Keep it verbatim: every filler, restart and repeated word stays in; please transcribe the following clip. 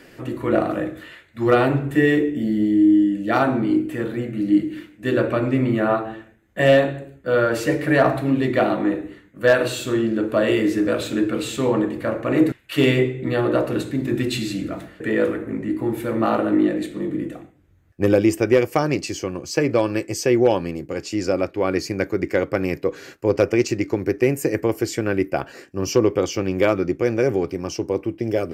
particolare. Durante gli anni terribili della pandemia è, eh, si è creato un legame verso il paese, verso le persone di Carpaneto, che mi hanno dato la spinta decisiva per quindi confermare la mia disponibilità. Nella lista di Arfani ci sono sei donne e sei uomini, precisa l'attuale sindaco di Carpaneto, portatrici di competenze e professionalità, non solo persone in grado di prendere voti, ma soprattutto in grado